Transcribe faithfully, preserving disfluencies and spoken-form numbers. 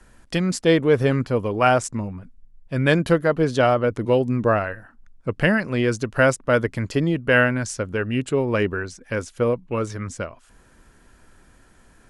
Tim stayed with him till the last moment, and then took up his job at the Golden Briar, apparently as depressed by the continued barrenness of their mutual labors as Philip was himself.